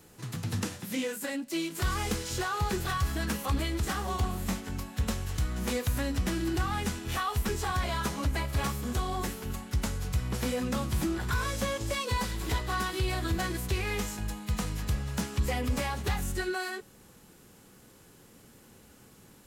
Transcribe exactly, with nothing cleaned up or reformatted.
Wir sind die drei schlauen Drachen vom Hinterhof. Wir finden neu, kaufen teuer und wegwerfen doof. Wir nutzen alte Dinge, reparieren, wenn es geht. Denn der beste Müll